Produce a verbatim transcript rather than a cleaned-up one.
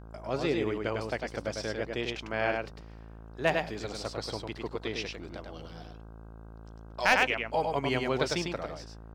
Azért, hogy behozták ezt a beszélgetést, mert lehet, hogy ezen a szakaszon Pitcockot én se küldtem volna el. Hát igen, amilyen volt a szintrajz.